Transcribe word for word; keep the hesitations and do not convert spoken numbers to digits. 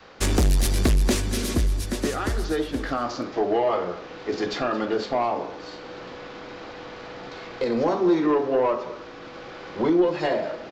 The ionization constant for water is determined as follows. In one liter of water, we will have